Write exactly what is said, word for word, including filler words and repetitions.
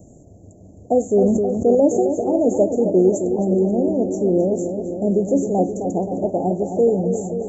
As in, the lessons aren't exactly based on remaining materials and they just like to talk about other things.